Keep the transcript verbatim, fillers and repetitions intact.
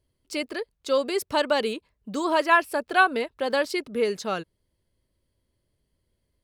चित्र चौबीस फरवरी दू हजार सत्रह मे प्रदर्शित भेल छल।